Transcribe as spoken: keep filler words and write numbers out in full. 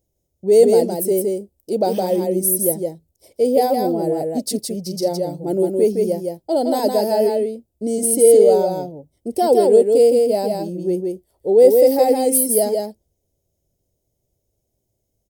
wee malite ịgbagharị n'isi ya. Ehi ahụ nwara ịchụpụ ijiji ahụ mana o kweghị ya. Ọ nọ na-agagharị n'isi ewu ahụ. Nke a were oke ehi ahụ iwe. O wee fegharịa isi ya